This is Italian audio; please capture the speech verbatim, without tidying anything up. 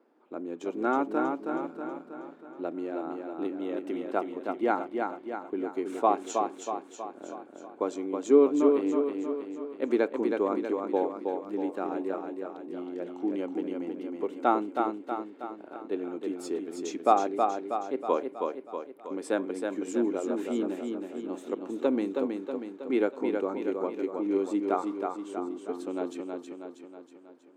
la mia giornata, la mia, le mie attività quotidiane, quello che faccio eh, quasi ogni giorno e, e, e vi racconto anche un po' dell'Italia, di alcuni avvenimenti importanti, delle notizie principali e poi, e poi come sempre, in chiusura, alla fine del nostro appuntamento, vi racconto anche qualche curiosità su personaggi